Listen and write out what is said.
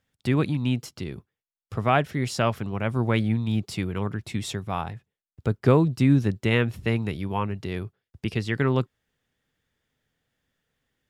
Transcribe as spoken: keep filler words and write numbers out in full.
Do what you need to do. Provide for yourself in whatever way you need to in order to survive. But go do the damn thing that you want to do, because you're going to look